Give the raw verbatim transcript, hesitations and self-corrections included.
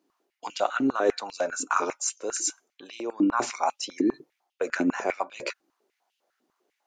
Unter Anleitung seines Arztes Leo Navratil begann Herbeck